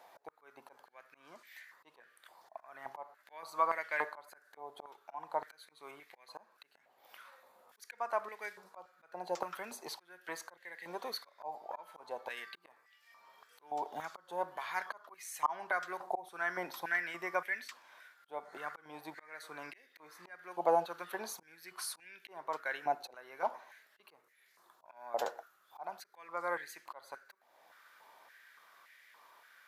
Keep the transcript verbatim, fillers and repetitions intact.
कोई दिक्कत की बात नहीं है, ठीक है। और यहाँ पर पॉज वगैरह कर कर सकते हो, जो ऑन करते हैं स्विच वही पॉज है, ठीक है। उसके बाद आप लोग को एक बात बताना चाहता हूँ फ्रेंड्स, इसको जो है प्रेस करके रखेंगे तो इसका ऑफ ऑफ हो जाता है ये, ठीक है। तो यहाँ पर जो है बाहर का कोई साउंड आप लोग को सुनाई में सुनाई नहीं देगा फ्रेंड्स, जो आप यहाँ पर म्यूज़िक वगैरह सुनेंगे। तो इसलिए आप लोग को बताना चाहता हूँ फ्रेंड्स, म्यूज़िक सुन के यहाँ पर गाड़ी मत चलाइएगा, ठीक है। और आराम से कॉल वगैरह रिसीव कर सकते हो।